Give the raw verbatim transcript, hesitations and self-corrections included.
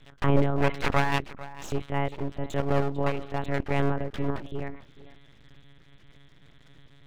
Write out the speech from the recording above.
"I know, Mister Bragg," she said in such a low voice that her grandmother could not hear.